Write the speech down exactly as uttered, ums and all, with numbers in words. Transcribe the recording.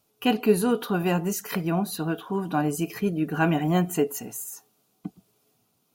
Quelques autres vers d'Escrion se retrouvent dans les écrits du grammairien Tsétsès.